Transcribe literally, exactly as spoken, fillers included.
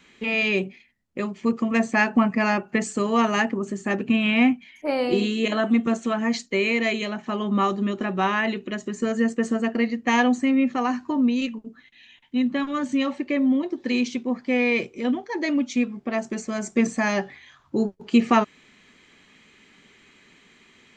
É, eu fui conversar com aquela pessoa lá, que você sabe quem é, Sei. e ela me passou a rasteira e ela falou mal do meu trabalho para as pessoas e as pessoas acreditaram sem vir falar comigo. Então, assim, eu fiquei muito triste porque eu nunca dei motivo para as pessoas pensar o que falar